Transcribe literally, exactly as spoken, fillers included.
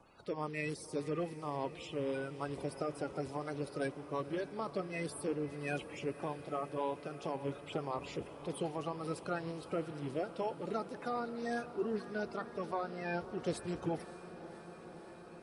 To ma miejsce zarówno przy manifestacjach tzw. strajku kobiet, ma to miejsce również przy kontra do tęczowych przemarszów. To, co uważamy za skrajnie niesprawiedliwe, to radykalnie różne traktowanie uczestników